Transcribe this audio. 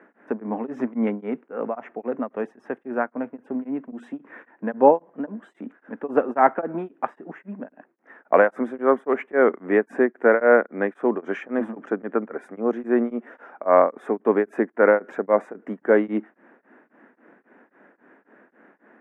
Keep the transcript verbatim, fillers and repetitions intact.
se by mohly změnit váš pohled na to, jestli se v těch zákonech něco měnit musí nebo nemusí. My to základní asi už víme, ne? Ale já si myslím, že tam jsou ještě věci, které nejsou dořešeny, jsou předmětem trestního řízení. A jsou to věci, které třeba se týkají